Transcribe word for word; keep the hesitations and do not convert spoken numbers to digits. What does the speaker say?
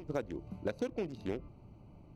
Radio, la seule condition,